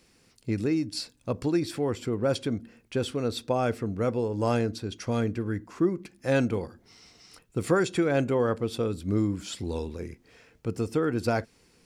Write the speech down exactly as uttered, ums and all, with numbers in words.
He leads a police force to arrest him just when a spy from Rebel Alliance is trying to recruit Andor. The first two Andor episodes move slowly, but the third is act.